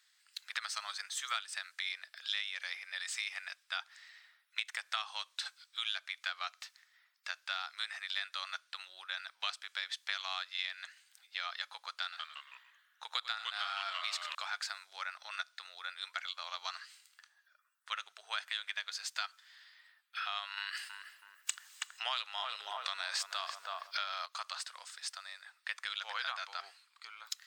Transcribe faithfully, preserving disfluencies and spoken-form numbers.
miten mä sanoisin, syvällisempiin leijereihin, eli siihen, että mitkä tahot ylläpitävät tätä Münchenin lentoonnettomuuden, Busby Babes-pelaajien ja, ja koko tämän, koko tämän viisikymmentäkahdeksan vuoden onnettomuuden ympäriltä olevan, voidaanko puhua ehkä jonkinnäköisestä um, maailmaa muuttaneesta uh, katastrofista, niin ketkä ylläpitää tätä? Puhua, kyllä.